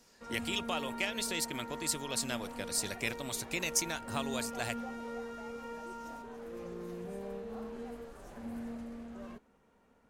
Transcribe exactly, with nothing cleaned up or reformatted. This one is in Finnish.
Ja kilpailu on käynnissä Iskemän kotisivuilla. Sinä voit käydä siellä kertomassa, kenet sinä haluaisit lähettää.